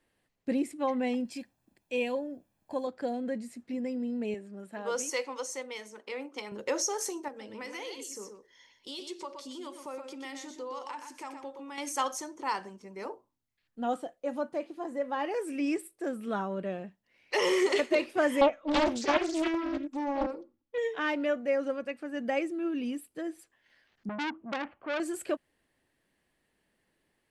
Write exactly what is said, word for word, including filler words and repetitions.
Principalmente eu colocando a disciplina em mim mesma, sabe? Você com você mesma, eu entendo. Eu sou assim também, mas é isso. E de pouquinho foi o que me ajudou a ficar um pouco mais autocentrada, entendeu? Nossa, eu vou ter que fazer várias listas, Laura. Eu vou ter que fazer um jejum. Ai, meu Deus, eu vou ter que fazer dez mil listas das coisas que eu